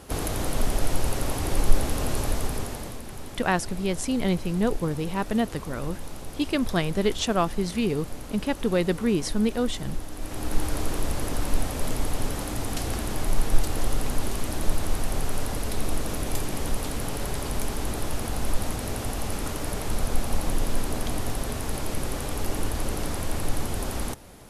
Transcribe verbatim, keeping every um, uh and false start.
To ask if he had seen anything noteworthy happen at the grove, he complained that it shut off his view and kept away the breeze from the ocean.